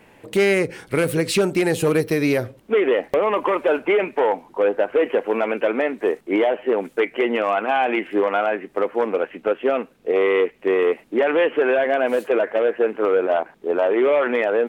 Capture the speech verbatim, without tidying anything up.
¿Qué reflexión tiene sobre este día? Mire, cuando uno corta el tiempo con esta fecha fundamentalmente y hace un pequeño análisis, un análisis profundo de la situación, este, y a veces le da ganas de meter la cabeza dentro de la, de la vigornia,